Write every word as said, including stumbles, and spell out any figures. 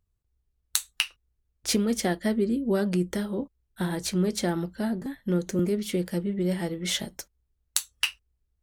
kimwe kya kabiri wagiitaho aha kimwe kya mukaaga nootunga ebicweka bibiri ahari bishatu.